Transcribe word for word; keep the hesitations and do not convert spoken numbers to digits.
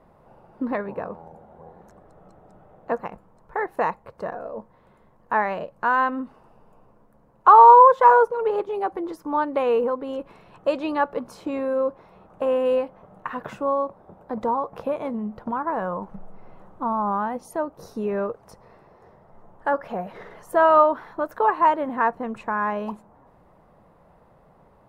There we go. Okay. Perfecto. Alright. Um. Oh, Shadow's gonna be aging up in just one day. He'll be aging up into a actual adult kitten tomorrow. Aw, so cute. Okay. So, let's go ahead and have him try